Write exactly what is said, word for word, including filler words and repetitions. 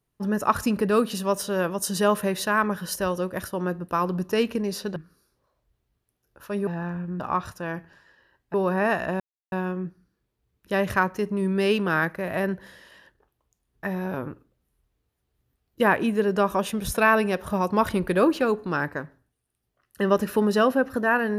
met achttien cadeautjes wat ze, wat ze zelf heeft samengesteld. Ook echt wel met bepaalde betekenissen. Van joh, erachter. Joh, hè, uh, jij gaat dit nu meemaken. En uh, ja, iedere dag als je een bestraling hebt gehad, mag je een cadeautje openmaken. En wat ik voor mezelf heb gedaan, en